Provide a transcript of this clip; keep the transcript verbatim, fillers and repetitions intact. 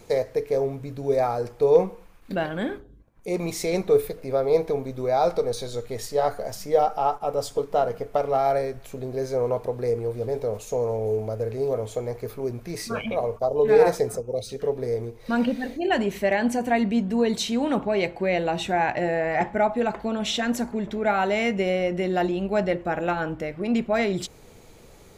sette che è un B due alto. Bene. E mi sento effettivamente un B due alto, nel senso che sia, sia a, ad ascoltare che parlare sull'inglese non ho problemi. Ovviamente non sono un madrelingua, non sono neanche fluentissimo, Ma, però lo parlo bene certo. senza grossi problemi. Ma anche perché la differenza tra il B due e il C uno poi è quella, cioè eh, è proprio la conoscenza culturale de- della lingua e del parlante, quindi poi il